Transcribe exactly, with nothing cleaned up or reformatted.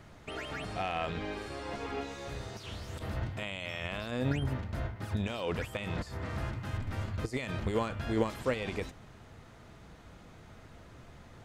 Um, and no, defend. Because again, we want we want Freya to get